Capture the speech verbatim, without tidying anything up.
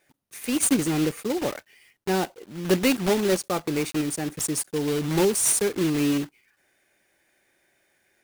feces on the floor. Now, the big homeless population in San Francisco will most certainly